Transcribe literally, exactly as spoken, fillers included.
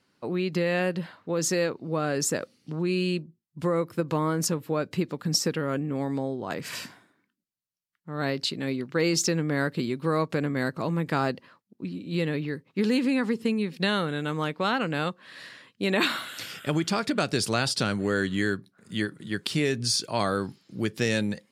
What we did was it was that we broke the bonds of what people consider a normal life. All right. You know, you're raised in America. You grow up in America. Oh my God. You know, you're, you're leaving everything you've known. And I'm like, well, I don't know, you know. And we talked about this last time where your, your, your kids are within